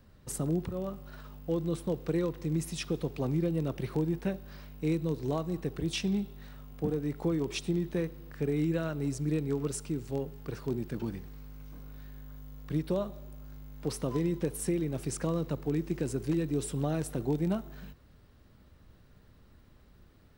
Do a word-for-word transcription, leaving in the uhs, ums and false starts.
Самоуправа, односно преоптимистичкото планирање на приходите е една од главните причини поради кои општините креира неизмирени обврски во претходните години. При тоа, поставените цели на фискалната политика за две илјади и осумнаесета година